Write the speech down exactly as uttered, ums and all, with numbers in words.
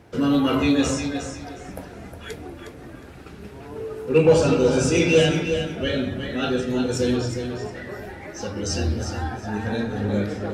Hermano Martínez, Grupo Santa Cecilia, bueno, varios nombres ellos se presentan en diferentes lugares.